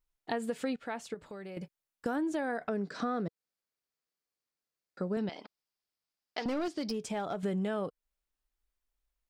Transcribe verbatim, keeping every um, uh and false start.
As the Free Press reported, guns are uncommon for women. And there was the detail of the note